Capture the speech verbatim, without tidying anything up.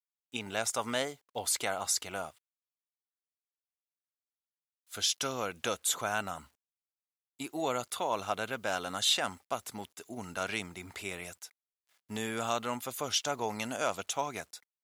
Inläst av mig, Oskar Askelöv. Förstör dödsstjärnan. I åratal hade rebellerna kämpat mot det onda rymdimperiet. Nu hade de för första gången övertaget